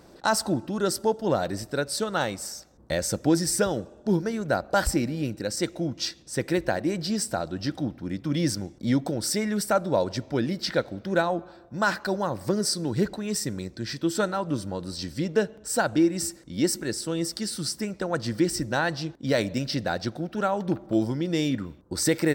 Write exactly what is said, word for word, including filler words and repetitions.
as culturas populares e tradicionais. Essa posição, por meio da parceria entre a Secult, Secretaria de Estado de Cultura e Turismo, e o Conselho Estadual de Política Cultural, marca um avanço no reconhecimento institucional dos modos de vida, saberes e expressões que sustentam a diversidade e a identidade cultural do povo mineiro. O secretário